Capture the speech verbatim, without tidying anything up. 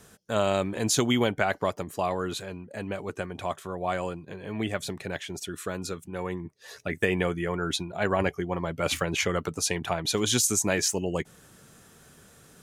Um, and so we went back, brought them flowers, and and met with them and talked for a while. And, and, and we have some connections through friends of knowing, like they know the owners. And ironically, one of my best friends showed up at the same time. So it was just this nice little like